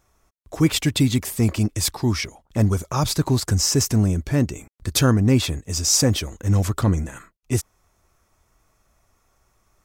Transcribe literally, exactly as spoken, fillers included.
Quick strategic thinking is crucial, and with obstacles consistently impending, determination is essential in overcoming them.